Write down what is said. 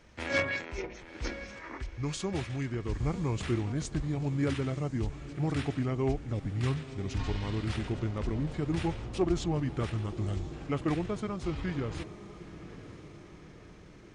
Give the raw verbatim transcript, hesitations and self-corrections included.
No somos muy de adornarnos, pero en este Día Mundial de la Radio hemos recopilado la opinión de los informadores de COPE en la provincia de Lugo sobre su hábitat natural. Las preguntas eran sencillas.